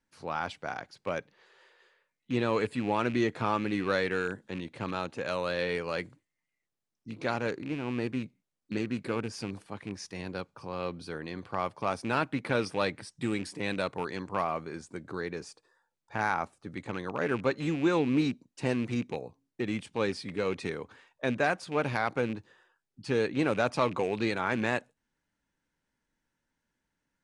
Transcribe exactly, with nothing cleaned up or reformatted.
flashbacks. But, you know, if you want to be a comedy writer and you come out to L A, like, you gotta, you know, maybe maybe go to some fucking stand-up clubs or an improv class. Not because like doing stand-up or improv is the greatest path to becoming a writer, but you will meet ten people at each place you go to. And that's what happened to, you know, that's how Goldie and I met